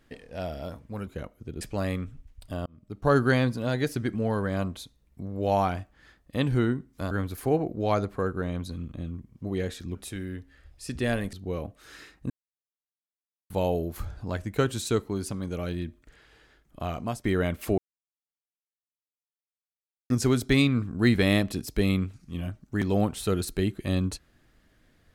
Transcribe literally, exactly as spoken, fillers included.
uh, want to go up with it, explain um, the programs, and I guess a bit more around why and who uh, programs are for, but why the programs, and, and what we actually look to sit down and as well. And evolve. Like the Coaches Circle is something that I did, uh, it must be around four. And so it's been revamped, it's been, you know, relaunched, so to speak, and